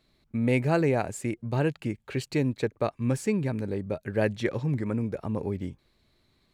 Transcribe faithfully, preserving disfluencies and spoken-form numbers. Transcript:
ꯃꯦꯘꯥꯂꯌꯥ ꯑꯁꯤ ꯚꯥꯔꯠꯀꯤ ꯈ꯭ꯔꯤꯁꯇꯤꯌꯟ ꯆꯠꯄ ꯃꯁꯤꯡ ꯌꯥꯝꯅ ꯂꯩꯕ ꯔꯥꯖ꯭ꯌ ꯑꯍꯨꯝꯒꯤ ꯃꯅꯨꯡꯗ ꯑꯃ ꯑꯣꯏꯔꯤ꯫